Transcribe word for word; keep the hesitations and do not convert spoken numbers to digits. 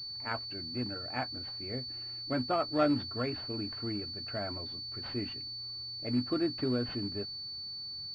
after-dinner atmosphere when thought runs gracefully free of the trammels of precision. And he put it to us in this